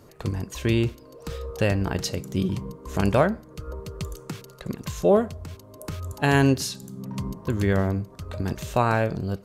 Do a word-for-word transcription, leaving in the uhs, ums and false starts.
Command three. Then I take the front arm, Command four, and the rear arm, Command five, and let